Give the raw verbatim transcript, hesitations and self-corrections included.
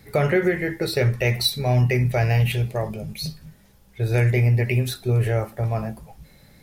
It contributed to Semtex mounting financial problems, resulting in the team's closure after Monaco.